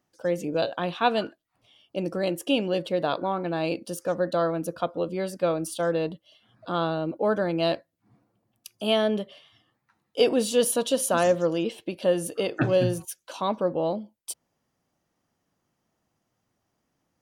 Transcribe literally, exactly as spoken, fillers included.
crazy, but I haven't, in the grand scheme, lived here that long. And I discovered Darwin's a couple of years ago and started um, ordering it. And it was just such a sigh of relief because it was comparable